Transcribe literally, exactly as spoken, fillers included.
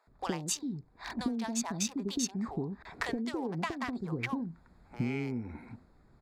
我来记，弄一张详细的地形图，可能对我们大大的有用。嗯。